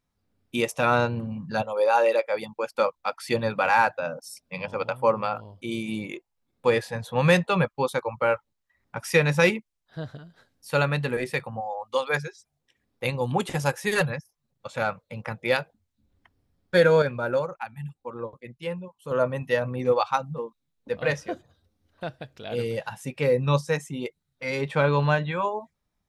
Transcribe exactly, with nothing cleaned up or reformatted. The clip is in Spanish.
y estaban, la novedad era que habían puesto acciones baratas en esa plataforma Oh. y pues en su momento me puse a comprar acciones ahí, solamente lo hice como dos veces. Tengo muchas acciones, o sea, en cantidad, pero en valor, al menos por lo que entiendo, solamente han ido bajando de Oh, precio. claro. Eh, así que no sé si he hecho algo mal yo